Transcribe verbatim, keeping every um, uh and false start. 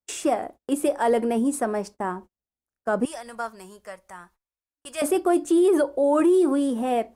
मनुष्य इसे अलग नहीं समझता, कभी अनुभव नहीं करता कि जैसे कोई चीज ओढ़ी हुई है